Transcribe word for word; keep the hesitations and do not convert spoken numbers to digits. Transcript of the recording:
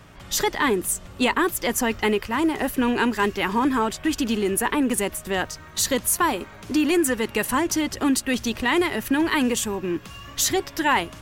Schritt eins. Ihr Arzt erzeugt eine kleine Öffnung am Rand der Hornhaut, durch die die Linse eingesetzt wird. Schritt zwei. Die Linse wird gefaltet und durch die kleine Öffnung eingeschoben. Schritt drei.